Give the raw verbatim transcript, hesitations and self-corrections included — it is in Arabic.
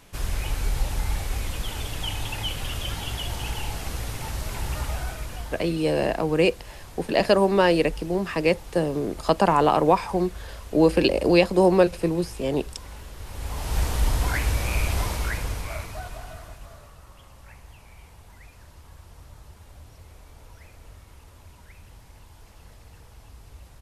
أي أوراق، وفي الآخر هم يركبوهم حاجات خطر على أرواحهم، وفي ال... وياخدوا هم الفلوس يعني.